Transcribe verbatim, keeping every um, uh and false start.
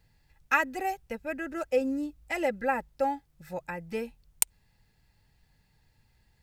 Adre teƒe ɖoɖo enyi ele blatɔ̃ vɔ ade.